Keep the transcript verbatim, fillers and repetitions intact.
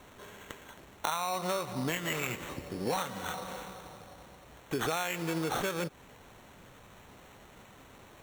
Out of many, one. Designed in the seventies.